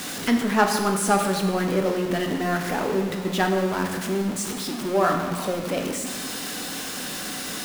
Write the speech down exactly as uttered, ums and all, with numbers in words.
And perhaps one suffers more in Italy than in America, owing to the general lack of means to keep warm on cold days.